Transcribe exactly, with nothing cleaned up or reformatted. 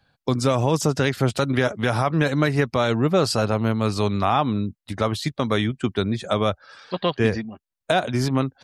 Unser Host hat direkt verstanden, wir, wir haben ja immer hier bei Riverside, haben wir immer so einen Namen, die glaube ich sieht man bei YouTube dann nicht, aber... Doch, doch, der, die sieht man. Ja, die sieht man.